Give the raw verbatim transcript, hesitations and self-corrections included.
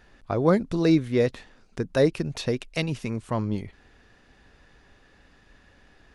I won't believe yet that they can take anything from you.